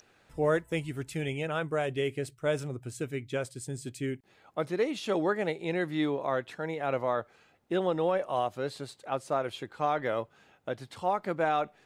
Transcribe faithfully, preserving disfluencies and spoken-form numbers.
For it. Thank you for tuning in. I'm Brad Dacus, president of the Pacific Justice Institute. On today's show, we're going to interview our attorney out of our Illinois office, just outside of Chicago, uh, to talk about